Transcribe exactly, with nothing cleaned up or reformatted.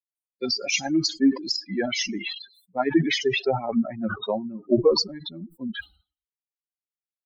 Das Erscheinungsbild ist eher schlicht. Beide Geschlechter haben eine braune Oberseite und